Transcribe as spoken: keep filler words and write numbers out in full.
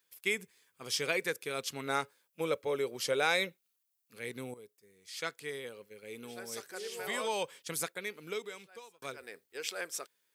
תפקיד, אבל שראית את קריית שמונה מול הפועל ירושלים, ראינו את שקר, וראינו את שבירו, שהם שחקנים, הם לא היו ביום טוב, אבל... יש להם שחקנים.